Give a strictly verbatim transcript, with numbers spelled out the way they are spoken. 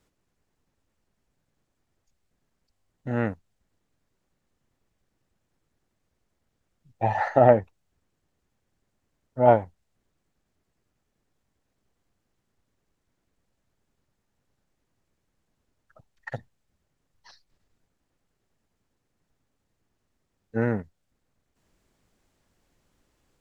امم. ايوه. ايوه. امم.